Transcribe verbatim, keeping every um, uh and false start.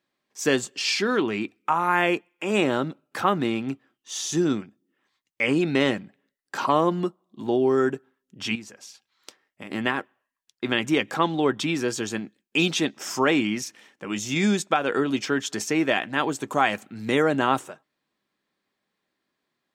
says, surely I am coming soon. Amen. Come, Lord Jesus. And that even idea, come, Lord Jesus, there's an ancient phrase that was used by the early church to say that, and that was the cry of Maranatha.